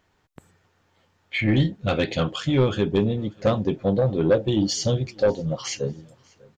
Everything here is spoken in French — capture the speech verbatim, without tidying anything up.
Puis avec un prieuré bénédictin dépendant de l'abbaye Saint-Victor de Marseille.